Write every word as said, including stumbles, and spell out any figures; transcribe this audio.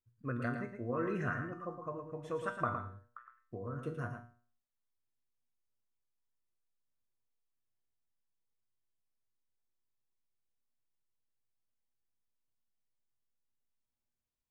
Mình cảm thấy của Lý Hải nó không không không sâu sắc bằng của Trấn Thành.